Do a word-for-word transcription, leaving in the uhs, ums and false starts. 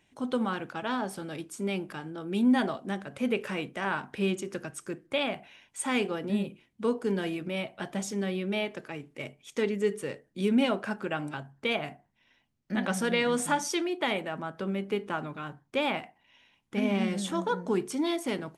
こともあるから、そのいちねんかんのみんなのなんか手で書いたページとか作って、最後うん。に僕の夢、私の夢とか言って、一人ずつ夢を書く欄があって、なんかそうんうんうれを冊んうん子みたいなまとめてたのがあって、うん。うんうで、小学校んうんうん。いちねん生の